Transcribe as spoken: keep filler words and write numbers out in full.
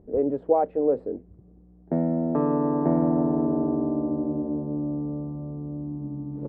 and just watch and listen.